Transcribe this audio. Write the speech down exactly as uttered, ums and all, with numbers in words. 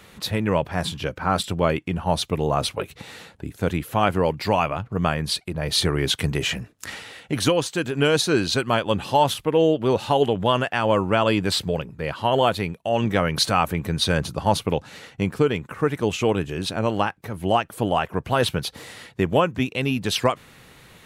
ten-year-old passenger passed away in hospital last week. The thirty-five-year-old driver remains in a serious condition. Exhausted nurses at Maitland Hospital will hold a one-hour rally this morning. They're highlighting ongoing staffing concerns at the hospital, including critical shortages and a lack of like-for-like replacements. There won't be any disruption